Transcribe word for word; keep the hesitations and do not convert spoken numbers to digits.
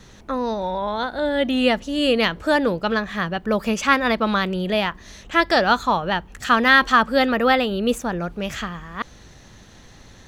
อ๋อเออดีอะพี่เนี่ยเพื่อนหนูกำลังหาแบบโลเคชันอะไรประมาณนี้เลยอะถ้าเกิดว่าขอแบบคราวหน้าพาเพื่อนมาด้วยอะไรอย่างงี้มีส่วนลดไหมคะ